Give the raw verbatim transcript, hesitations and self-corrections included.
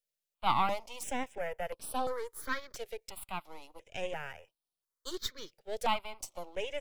the R and D software that accelerates scientific discovery with A I. Each week, we'll dive into the latest